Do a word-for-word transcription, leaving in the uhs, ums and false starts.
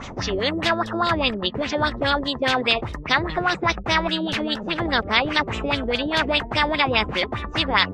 自分がワクワーメン陸上競技場で、カントマサッカーリーグいち部の開幕戦ブリオベッカ浦安、千葉。